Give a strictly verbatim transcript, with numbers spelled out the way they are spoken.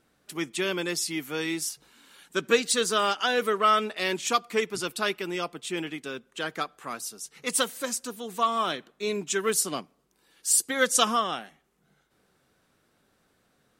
with German S U Vs. The beaches are overrun and shopkeepers have taken the opportunity to jack up prices. It's a festival vibe in Jerusalem. Spirits are high.